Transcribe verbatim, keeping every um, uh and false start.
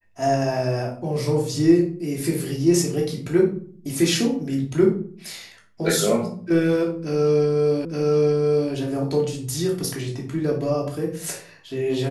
Euh, en janvier et février, c'est vrai qu'il pleut. Il fait chaud, mais il pleut. Ensuite, D'accord. euh, euh, euh, j'avais entendu dire, parce que j'étais plus là-bas après, j'ai j'ai